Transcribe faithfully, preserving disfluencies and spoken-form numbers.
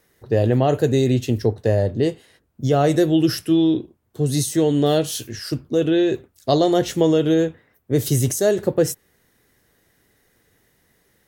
değerli. Marka değeri için çok değerli. Yayda buluştuğu pozisyonlar, şutları, alan açmaları ve fiziksel kapasite